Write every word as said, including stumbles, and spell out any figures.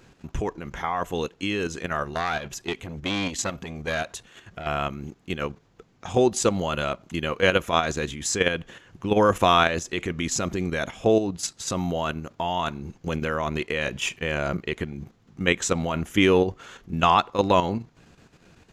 important and powerful it is in our lives, it can be something that, um, you know, holds someone up, you know, edifies, as you said, glorifies. It could be something that holds someone on when they're on the edge. Um, it can make someone feel not alone.